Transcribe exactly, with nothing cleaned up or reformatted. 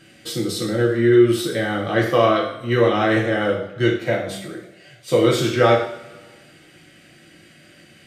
into some interviews, and I thought you and I had good chemistry. So this is John.